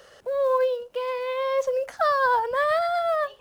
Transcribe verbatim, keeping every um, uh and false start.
อุ้ยแกฉันเขินนะ